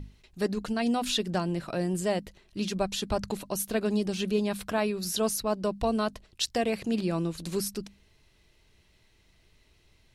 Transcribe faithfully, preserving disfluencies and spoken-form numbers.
Według najnowszych danych O N Z liczba przypadków ostrego niedożywienia w kraju wzrosła do ponad czterech milionów dwustu tysięcy.